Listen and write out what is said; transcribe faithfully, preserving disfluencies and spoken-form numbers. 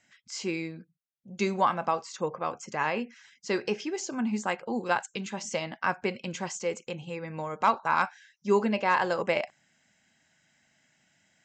to do what I'm about to talk about today. So if you are someone who's like, oh, that's interesting, I've been interested in hearing more about that, you're going to get a little bit